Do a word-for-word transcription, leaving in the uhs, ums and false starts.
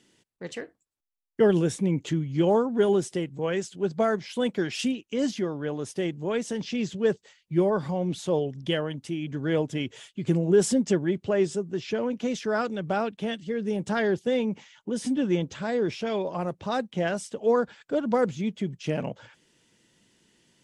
Richard? You're listening to Your Real Estate Voice with Barb Schlinker. She is your real estate voice, and she's with Your Home Sold Guaranteed Realty. You can listen to replays of the show in case you're out and about, can't hear the entire thing. Listen to the entire show on a podcast or go to Barb's YouTube channel.